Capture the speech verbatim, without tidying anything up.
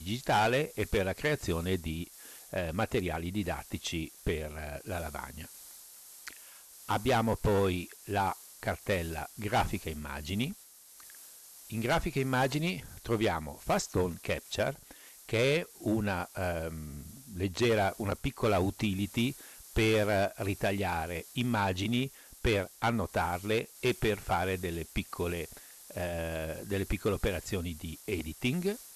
digitale e per la creazione di eh, materiali didattici per eh, la lavagna. Abbiamo poi la cartella grafica immagini. In grafica immagini troviamo Fast Tone Capture, che è una ehm, leggera, una piccola utility per ritagliare immagini, per annotarle e per fare delle piccole, eh, delle piccole operazioni di editing.